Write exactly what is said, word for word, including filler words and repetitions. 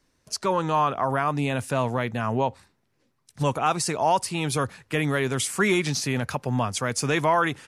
What's going on around the N F L right now? Well, look, obviously all teams are getting ready. There's free agency in a couple months, right? So they've already